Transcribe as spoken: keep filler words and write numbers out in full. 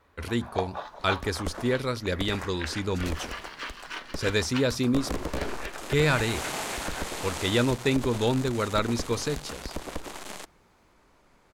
rico al que sus tierras le habían producido mucho. Se decía a sí mismo: ¿qué haré? Porque ya no tengo dónde guardar mis cosechas.